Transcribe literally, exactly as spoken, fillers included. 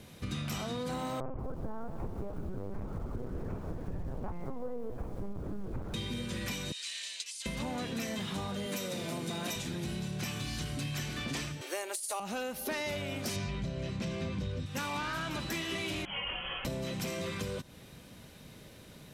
Disappointment haunted all my dreams. Then I saw her face. Now I'm a believer.